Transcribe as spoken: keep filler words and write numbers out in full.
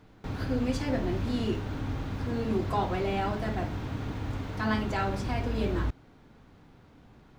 คือไม่ใช่แบบนั้นพี่คือหนูกรอกไว้แล้วแต่แบบกำลังจะเอาแช่ตู้เย็นอะ